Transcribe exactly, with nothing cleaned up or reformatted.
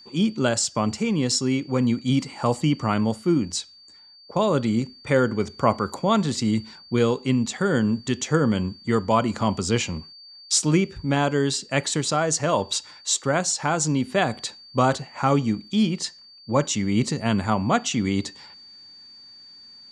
Eat less spontaneously when you eat healthy primal foods. Quality paired with proper quantity will in turn determine your body composition. Sleep matters, exercise helps, stress has an effect, but how you eat, what you eat, and how much you eat